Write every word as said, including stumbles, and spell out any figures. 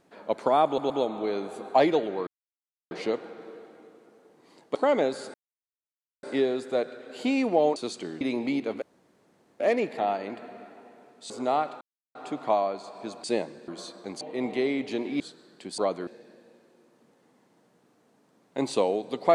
a problem with idol worship. The premise is that he won't sister eating meat of any kind so as not to cause his sins and engage in eating to brother. And so the question